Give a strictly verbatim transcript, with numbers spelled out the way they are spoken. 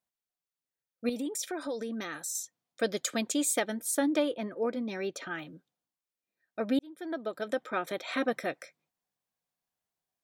Readings for Holy Mass for the twenty-seventh Sunday in Ordinary Time. A reading from the book of the prophet Habakkuk.